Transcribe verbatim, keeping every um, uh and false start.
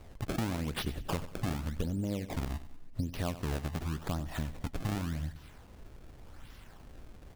The porn which he had brought home had been a male porn, and he calculated that he would find half the porn there.